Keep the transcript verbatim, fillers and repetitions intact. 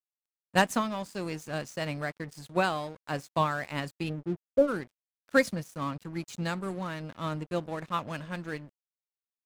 That song also is uh, setting records as well as far as being the third Christmas song to reach number one on the Billboard Hot one hundred